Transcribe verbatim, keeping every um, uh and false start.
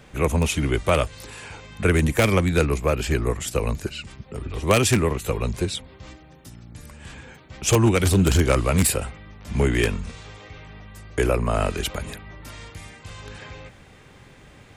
El micrófono sirve para reivindicar la vida en los bares y en los restaurantes. Los bares y los restaurantes son lugares donde se galvaniza muy bien el alma de España.